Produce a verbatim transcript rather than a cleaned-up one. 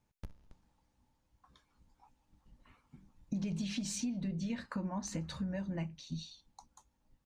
Il est difficile de dire comment cette rumeur naquit.